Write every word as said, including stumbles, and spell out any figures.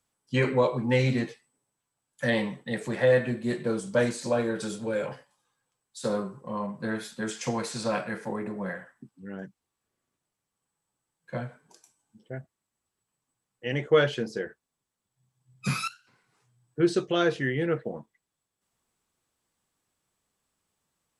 get what we needed, and if we had to, get those base layers as well. So um, there's there's choices out there for you to wear. Right. Okay. Okay. Any questions there? Who supplies your uniform?